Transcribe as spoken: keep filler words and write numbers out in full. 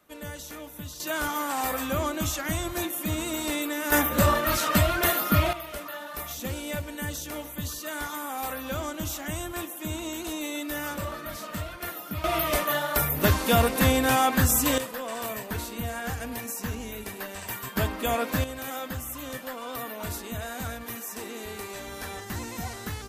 اشوف الشعر لون شعيم الفينا لون شعيم الفينا شيبنا اشوف الشعر لون شعيم الفينا ذكرتينا بالزبور واشياء منسيه ذكرتينا